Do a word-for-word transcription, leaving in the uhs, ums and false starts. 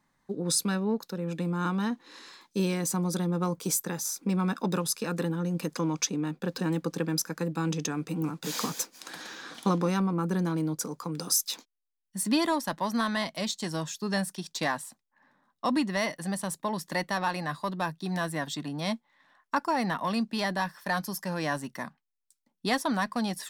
úsmevu, ktorý vždy máme, je samozrejme veľký stres. My máme obrovský adrenalín, keď tlmočíme, preto ja nepotrebujem skakať bungee jumping napríklad. Lebo ja mám adrenalínu celkom dosť. S Vierou sa poznáme ešte zo študentských čias. Obidve sme sa spolu stretávali na chodbách gymnázia v Žiline, ako aj na olympiádach francúzskeho jazyka. Ja som nakoniec v